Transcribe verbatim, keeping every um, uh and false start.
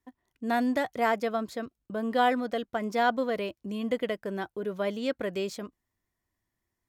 നന്ദ രാജവംശം ബംഗാൾ മുതൽ പഞ്ചാബ് വരെ നീണ്ടുകിടക്കുന്ന ഒരു വലിയ പ്രദേശം